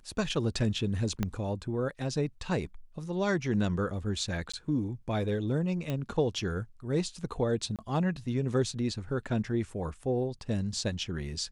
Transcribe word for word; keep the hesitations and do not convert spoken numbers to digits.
Special attention has been called to her as a type of the larger number of her sex who, by their learning and culture, graced the courts and honored the universities of her country for full ten centuries.